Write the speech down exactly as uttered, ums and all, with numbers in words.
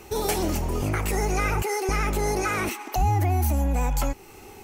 I could lie, could lie, could lie. Everything that you